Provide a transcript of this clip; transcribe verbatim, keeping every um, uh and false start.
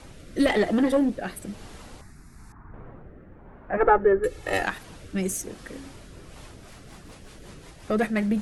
لا لا، منى شلبي احسن. غادة عبد الرازق احسن. ماشي اوكي. واضح انك بيج